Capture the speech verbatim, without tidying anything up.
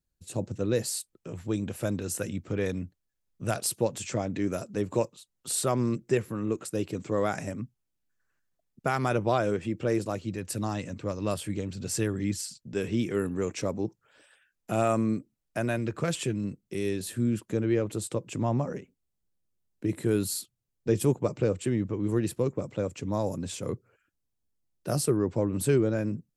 top of the list of wing defenders that you put in that spot to try and do that. They've got some different looks they can throw at him. Bam Adebayo, if he plays like he did tonight and throughout the last few games of the series, the Heat are in real trouble. Um, and then the question is, who's going to be able to stop Jamal Murray? Because they talk about playoff Jimmy, but we've already spoke about playoff Jamal on this show. That's a real problem too. And then